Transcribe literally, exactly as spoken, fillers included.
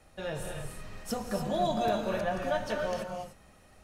そっか、防具がこれなくなっちゃう可能性。